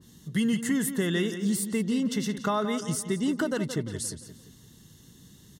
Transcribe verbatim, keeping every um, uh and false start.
bin iki yüz T L'ye istediğin çeşit kahveyi istediğin kadar içebilirsin.